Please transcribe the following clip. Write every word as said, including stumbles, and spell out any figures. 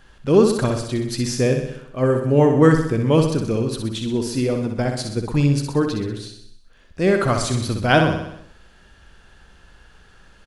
Those costumes, he said, are of more worth than most of those which you will see on the backs of the Queen's courtiers. They are costumes of battle.